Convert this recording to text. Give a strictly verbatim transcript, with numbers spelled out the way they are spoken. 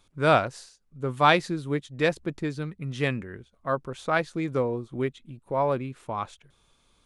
Thus, the vices which despotism engenders are precisely those which equality fosters.